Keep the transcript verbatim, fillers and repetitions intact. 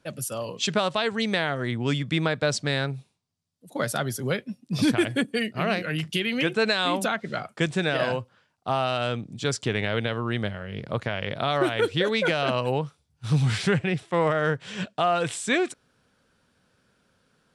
episode. Chappelle, if I remarry, will you be my best man? Of course, obviously. What? Okay. All right. Are you kidding me? Good to know. What are you talking about? Good to know. Yeah. Um, just kidding. I would never remarry. Okay. All right. Here we go. We're ready for uh, Suits.